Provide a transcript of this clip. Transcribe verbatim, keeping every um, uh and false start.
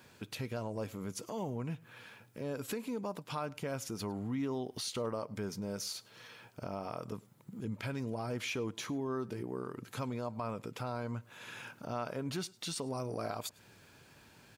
to take on a life of its own. Uh, thinking about the podcast as a real startup business, uh, the impending live show tour they were coming up on at the time, uh, and just, just a lot of laughs.